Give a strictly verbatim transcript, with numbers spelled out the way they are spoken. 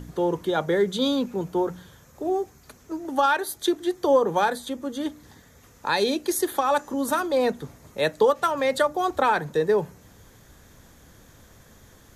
touro que é aberdeen, com touro, com vários tipos de touro, vários tipos de... Aí que se fala cruzamento. É totalmente ao contrário, entendeu?